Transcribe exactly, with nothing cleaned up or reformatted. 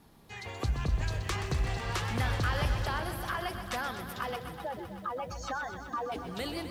I like dollars, I like diamonds, I like studies, I like shine, I like million